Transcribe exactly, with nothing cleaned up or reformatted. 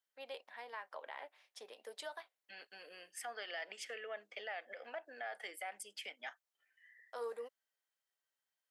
quy định hay là cậu đã chỉ định từ trước ấy. Ừ, ừ, ừ. Xong rồi là đi chơi luôn, thế là đỡ mất uh, thời gian di chuyển nhỉ? Ừ đúng.